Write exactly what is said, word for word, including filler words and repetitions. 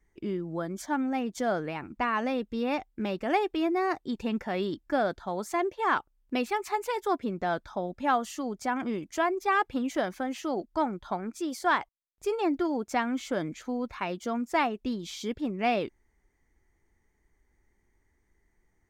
与文创类这两大类别，每个类别呢，一天可以各投三票。每项参赛作品的投票数将与专家评选分数共同计算。今年度将选出台中在地食品类